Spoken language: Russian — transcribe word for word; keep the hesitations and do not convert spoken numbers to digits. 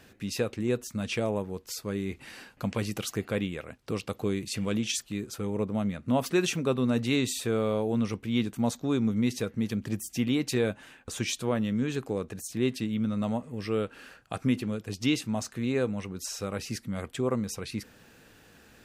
пятьдесят лет с начала вот своей композиторской карьеры. Тоже такой символический своего рода момент. Ну а в следующем году, надеюсь, он уже приедет в Москву, и мы вместе отметим тридцатилетие существования мюзикла, тридцатилетие именно на, уже отметим это здесь, в Москве, может быть, с российскими актерами, с российскими...